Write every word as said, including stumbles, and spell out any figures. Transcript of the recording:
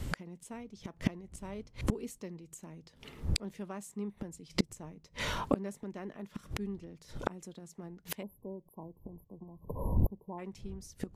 keine Zeit, ich habe keine Zeit. Wo ist denn die Zeit? Und für was nimmt man sich die Zeit? Und dass man dann einfach bündelt, also dass man feste Zeitfenster macht für Kleinteams, für